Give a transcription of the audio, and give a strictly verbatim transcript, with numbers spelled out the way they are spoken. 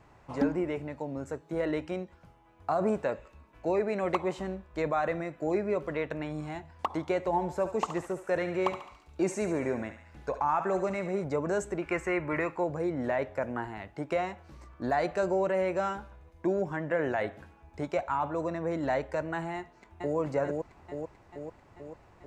जल्दी देखने को मिल सकती है, लेकिन अभी तक कोई भी नोटिफिकेशन के बारे में कोई भी अपडेट नहीं है। ठीक है, तो हम सब कुछ डिस्कस करेंगे इसी वीडियो में। तो आप लोगों ने भाई ज़बरदस्त तरीके से वीडियो को भाई लाइक करना है। ठीक है, लाइक का गोल रहेगा दो सौ लाइक। ठीक है, आप लोगों ने भाई लाइक करना है और ज़्यादा